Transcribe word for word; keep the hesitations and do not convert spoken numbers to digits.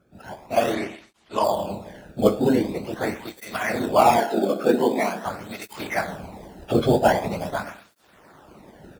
ในลองหมดบุหรี่อย่างที่เคยคุยไหมหรือว่าตัวเพื่อนร่วมงานตอนที่ไม่ได้คุยกันทั่วๆไปเป็นยังไงบ้าง